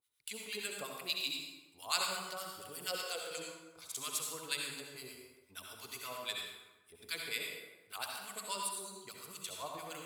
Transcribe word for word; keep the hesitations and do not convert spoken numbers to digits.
Cube cleaner కంపెనీకి వారమంతా ఇరవై నాలుగు గంటలు కస్టమర్ సపోర్ట్ లైన్ ఉందంటే నమ్మబుద్ధి కావట్లేదు. ఎందుకంటే రాత్రిపూట కాల్స్ ఎవరు జవాబు ఇవ్వరు.